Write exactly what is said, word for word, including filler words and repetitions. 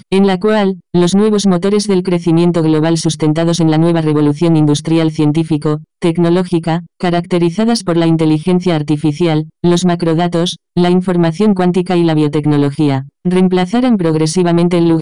en la cual, los nuevos motores del crecimiento global sustentados en la nueva revolución industrial científico-tecnológica, caracterizadas por la inteligencia artificial, los macrodatos, la información cuántica y la biotecnología, reemplazaran progresivamente el lugar